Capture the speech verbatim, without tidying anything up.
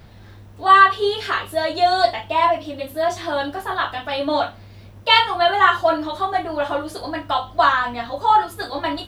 ว่าพี่ขายเสื้อยืดแต่แก้ไปพิมพ์เป็นเสื้อเชิ้ตก็สลับกันไปหมดแก้รู้ไหมเวลาคนเขาเข้ามาดูแล้วเขารู้สึกว่ามันก๊อปวางเนี่ยเขาก็รู้สึกว่ามันไม่